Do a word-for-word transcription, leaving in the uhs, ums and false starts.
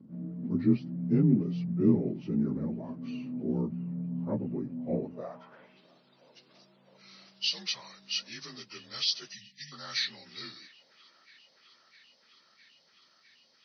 or just endless bills in your mailbox, or probably all of that. Sometimes even the domestic and international news